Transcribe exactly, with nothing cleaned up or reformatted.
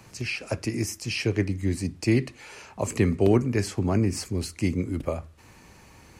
atheistische Religiosität auf dem Boden des Humanismus gegenüber.